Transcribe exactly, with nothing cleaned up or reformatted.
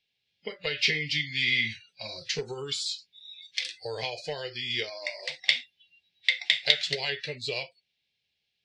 But by changing the uh, traverse, or how far the uh, X Y comes up,